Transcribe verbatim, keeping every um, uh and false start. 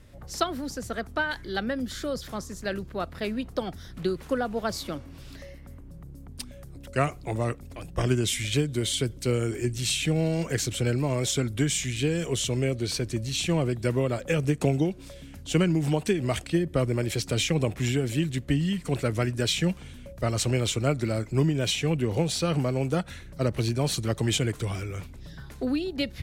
Sans vous, ce ne serait pas la même chose, Francis Laloupo, après huit ans de collaboration. En tout cas, on va parler des sujets de cette euh, édition. Exceptionnellement, un seul deux sujets au sommaire de cette édition, avec d'abord la R D Congo. Semaine mouvementée, marquée par des manifestations dans plusieurs villes du pays contre la validation par l'Assemblée nationale de la nomination de Ronsard Malonda à la présidence de la commission électorale. Oui, depuis